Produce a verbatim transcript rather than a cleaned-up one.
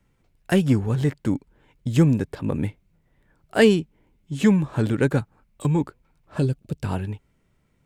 ꯑꯩꯒꯤ ꯋꯥꯂꯦꯠꯇꯨ ꯌꯨꯝꯗ ꯊꯃꯝꯃꯦ꯫ ꯑꯩ ꯌꯨꯝ ꯍꯜꯂꯨꯔꯒ ꯑꯃꯨꯛ ꯍꯜꯂꯛꯄ ꯇꯥꯔꯅꯤ꯫